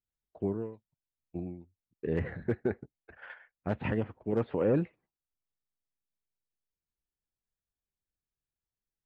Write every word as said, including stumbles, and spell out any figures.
كرة. مم. إيه. عايز حاجة في الكورة، سؤال.